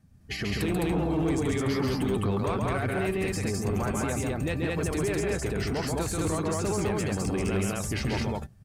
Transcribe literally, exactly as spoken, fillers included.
Šimtai mokomųjų vaizdo įrašų lietuvių kalba, grafinė tekstinė informacija. Net nepastebėsite, kad išmoksite susirodyti savo mėgstamas dainas. Išmok.